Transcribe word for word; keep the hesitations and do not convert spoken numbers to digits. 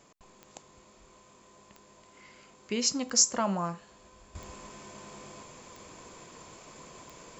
песня кострома